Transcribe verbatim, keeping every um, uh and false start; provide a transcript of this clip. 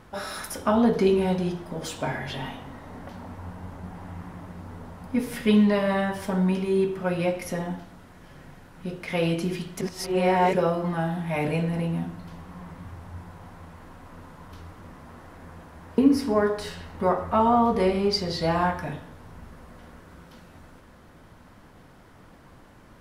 Alle dingen die kostbaar zijn. Je vrienden, familie, projecten, je creativiteit, dromen, herinneringen. Dienst wordt door al deze zaken.